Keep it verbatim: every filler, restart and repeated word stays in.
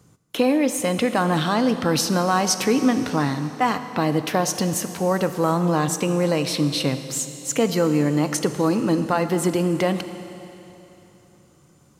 Care is centered on a highly personalized treatment plan, backed by the trust and support of long-lasting relationships. Schedule your next appointment by visiting Dental